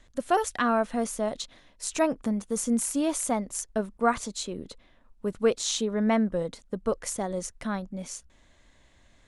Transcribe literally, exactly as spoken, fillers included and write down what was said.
The first hour of her search strengthened the sincere sense of gratitude with which she remembered the bookseller's kindness.